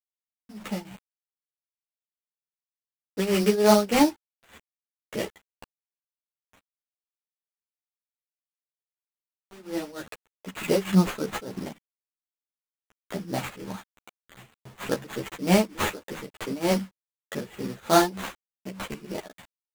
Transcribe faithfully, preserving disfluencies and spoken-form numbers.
Okay. We're going to do it all again? Good. We're going to work the traditional slip slip knit, the messy one. Slip as if to knit, slip as if to knit, go through the front, and two together.